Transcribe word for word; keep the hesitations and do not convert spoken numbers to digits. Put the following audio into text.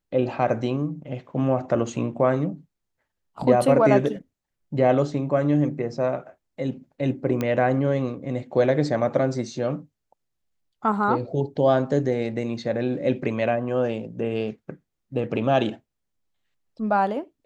El jardín es como hasta los cinco años. Ya a Justo igual partir aquí. de, ya a los cinco años empieza el, el primer año en, en escuela que se llama transición, que es Ajá. justo antes de, de iniciar el, el primer año de, de, de primaria. Vale.